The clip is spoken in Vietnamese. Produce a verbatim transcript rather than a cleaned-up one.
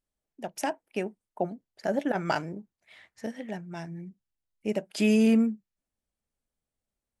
Đọc sách, kiểu, cũng sở thích lành mạnh, sở thích lành mạnh, đi tập gym.